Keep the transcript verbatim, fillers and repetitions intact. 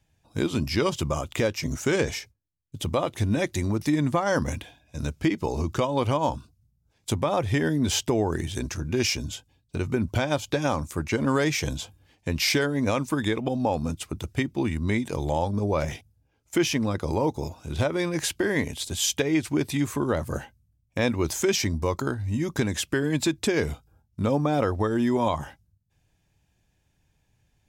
isn't just about catching fish. It's about connecting with the environment and the people who call it home. It's about hearing the stories and traditions that have been passed down for generations and sharing unforgettable moments with the people you meet along the way. Fishing like a local is having an experience that stays with you forever. And with Fishing Booker, you can experience it too, no matter where you are.